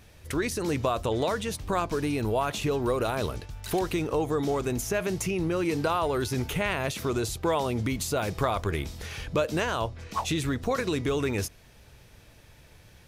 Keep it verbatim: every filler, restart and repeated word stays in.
Recently bought the largest property in Watch Hill, Rhode Island, forking over more than seventeen million dollars in cash for this sprawling beachside property. But now, she's reportedly building a